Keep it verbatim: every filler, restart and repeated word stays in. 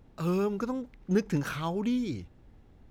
เออมันก็ต้องนึกถึงเขาดิ